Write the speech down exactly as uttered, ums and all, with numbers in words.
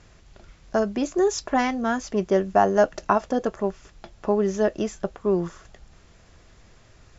a business plan must be developed after the proposal is approved